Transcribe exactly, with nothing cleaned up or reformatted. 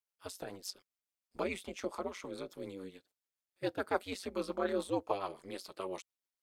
останется. Боюсь, ничего хорошего из этого не выйдет. Это как если бы заболел зуб, а вместо того,